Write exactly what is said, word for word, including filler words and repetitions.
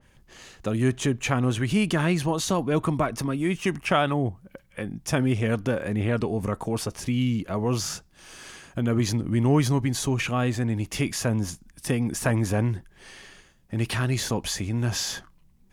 their YouTube channels. Well, hey guys, what's up? Welcome back to my YouTube channel. And Timmy heard it, and he heard it over a course of three hours. And now he's, we know he's not been socialising, and he takes things, things in, and he can't stop saying this.